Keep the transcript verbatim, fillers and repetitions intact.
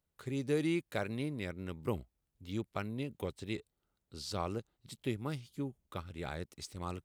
خریدٲری کرنہِ نیرنہٕ برٛونٛہہ دِیِو پنٛنہِ گو٘ژرِ زالہِ زِ تُہۍ ما ہیٚکِو کانٛہہ رعایت استعمال